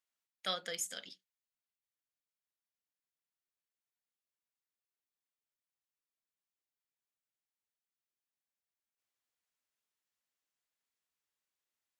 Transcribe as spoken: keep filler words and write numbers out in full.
Todo Toy Story.